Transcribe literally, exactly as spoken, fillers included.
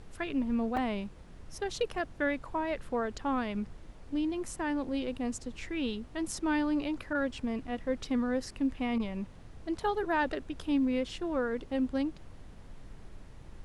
frighten him away, so she kept very quiet for a time, leaning silently against a tree and smiling encouragement at her timorous companion, until the rabbit became reassured and blinked